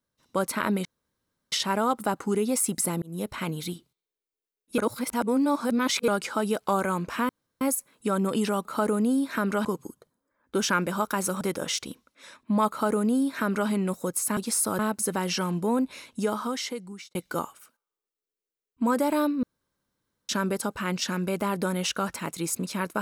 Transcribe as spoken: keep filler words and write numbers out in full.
با طعم شراب و پوره سیب زمینی پنیری. یا رخ و نوع مشک راک‌های آرام پز یا نوعی راکارونی همراه بود. دوشنبه ها غذاها داشتیم. ماکارونی همراه نخود سبز و ژامبون یا هاش گوشت گاو. مادرم شنبه تا پنج شنبه در دانشگاه تدریس می‌کرد و